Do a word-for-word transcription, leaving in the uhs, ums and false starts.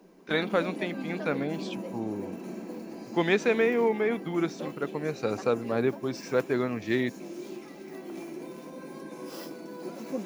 treino faz um tempinho também, tipo... O começo é meio, meio duro, assim, pra começar, sabe? Mas depois que você vai pegando um jeito...